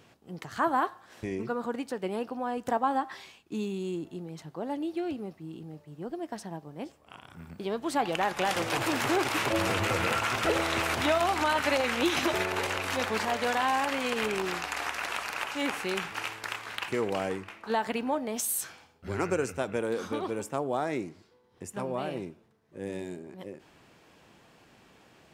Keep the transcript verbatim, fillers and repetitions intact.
encajada, sí. nunca mejor dicho, tenía ahí como ahí trabada y, y me sacó el anillo y me, y me pidió que me casara con él. Y yo me puse a llorar, claro. Yo, madre mía, me puse a llorar y... Sí, sí. Qué guay. Lagrimones. Bueno, pero está, pero, pero, pero está guay. Está no, guay. Eh, eh.